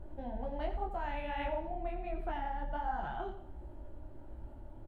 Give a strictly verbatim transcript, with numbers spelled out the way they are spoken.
มึงไม่เข้าใจไงว่ามึงไม่มีแฟนอ่ะ